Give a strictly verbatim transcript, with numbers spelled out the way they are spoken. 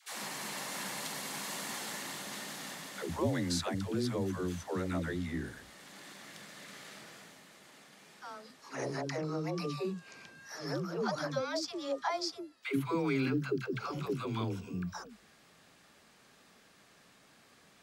The growing cycle is over for another year. Before we lived at the top of the mountain,